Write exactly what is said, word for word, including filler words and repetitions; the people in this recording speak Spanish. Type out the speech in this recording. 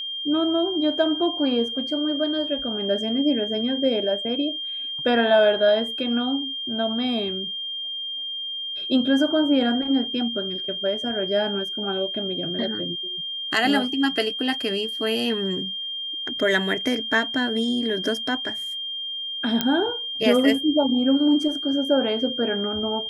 No, no, yo tampoco y escucho muy buenas recomendaciones y reseñas de la serie, pero la verdad es que no, no me, incluso considerando en el tiempo en el que fue desarrollada, no es como algo que me llame la Ajá. atención. Ahora la No sé. última película que vi fue mm, por la muerte del Papa, vi Los dos papas. Ajá, Y yo ese vi es, que salieron muchas cosas sobre eso, pero no, no,